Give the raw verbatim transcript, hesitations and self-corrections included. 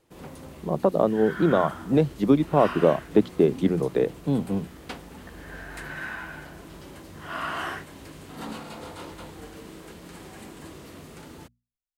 まあ、ただあの今ねジブリパークができているので、うんうん、